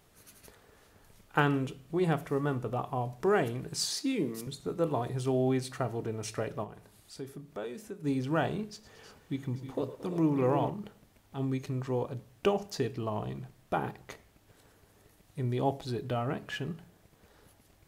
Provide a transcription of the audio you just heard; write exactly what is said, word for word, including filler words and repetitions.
And we have to remember that our brain assumes that the light has always travelled in a straight line. So for both of these rays, we can put the ruler on and we can draw a dotted line back in the opposite direction